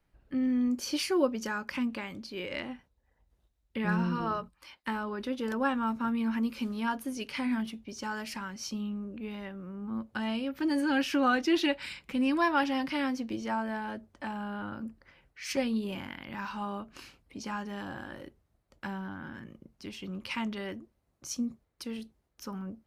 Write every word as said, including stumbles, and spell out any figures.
嗯，其实我比较看感觉，然后，嗯呃，我就觉得外貌方面的话，你肯定要自己看上去比较的赏心悦目，哎，也不能这么说，就是肯定外貌上看上去比较的呃顺眼，然后比较的，嗯、就是你看着心就是总